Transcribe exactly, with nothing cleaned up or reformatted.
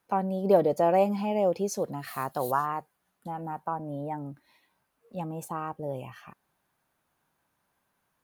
ตอนนี้เดี๋ยวเดี๋ยวจะเร่งให้เร็วที่สุดนะคะ แต่ว่าณณตอนนี้ยังยังไม่ทราบเลยอะค่ะ